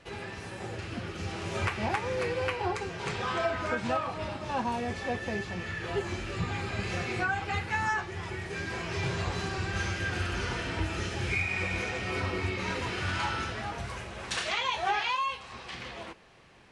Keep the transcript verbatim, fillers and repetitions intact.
There's no high expectation. Go, Becca!